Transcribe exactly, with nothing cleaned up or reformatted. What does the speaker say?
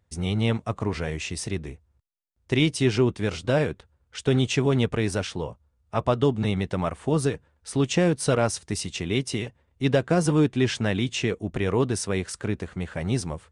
загрязнением окружающей среды. Третьи же утверждают, что ничего не произошло, а подобные метаморфозы случаются раз в тысячелетие и доказывают лишь наличие у природы своих скрытых механизмов,